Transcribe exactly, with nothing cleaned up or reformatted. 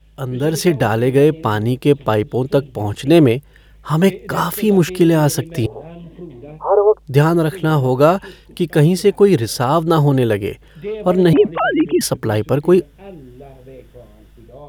अंदर से डाले गए पानी के पाइपों तक पहुँचने में हमें काफ़ी मुश्किलें आ सकती हैं। हर वक्त ध्यान रखना होगा कि कहीं से कोई रिसाव ना होने लगे और नहीं पानी की सप्लाई पर कोई